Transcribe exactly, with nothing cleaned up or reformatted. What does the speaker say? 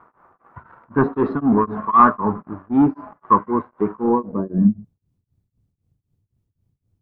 The station was part of Zee's proposed takeover by Renfe.